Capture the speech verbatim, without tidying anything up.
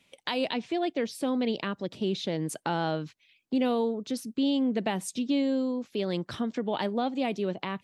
I, I feel like there's so many applications of, you know, just being the best you, feeling comfortable. I love the idea with act